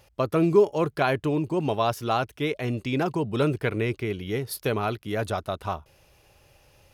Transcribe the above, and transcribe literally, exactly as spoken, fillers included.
پتنگوں اور کائٹون کو مواصلات کے اینٹینا کو بلند کرنے کے لیے استعمال کیا جاتا تھا۔